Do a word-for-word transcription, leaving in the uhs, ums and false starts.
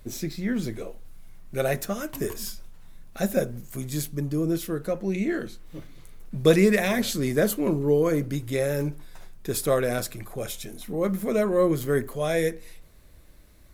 six years ago that I taught this. I thought we'd just been doing this for a couple of years. But it actually, that's when Roy began to start asking questions. Roy, before that, Roy was very quiet.